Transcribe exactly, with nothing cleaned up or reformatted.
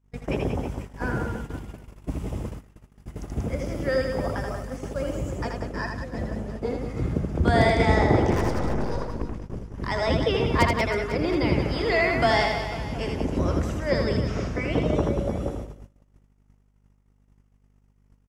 Okay. Um, this is really cool. I love this place. I've actually never been in, but uh, the castle, I like it. I've never been in there either, but it looks really pretty.